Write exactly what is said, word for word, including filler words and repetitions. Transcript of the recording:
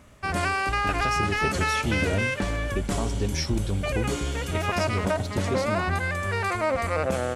Après ces défaites au Suiyuan, le prince Demchou Dongtrub est forcé de reconstituer son armée.